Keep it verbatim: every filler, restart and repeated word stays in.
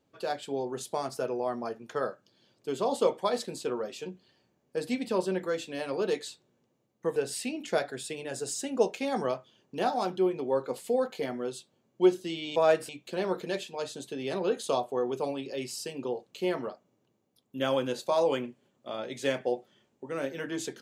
actual response that alarm might incur. There's also a price consideration, as D V Tel's integration analytics for the scene tracker scene as a single camera. Now I'm doing the work of four cameras with the provides the camera connection license to the analytics software with only a single camera. Now in this following uh, example, we're going to introduce a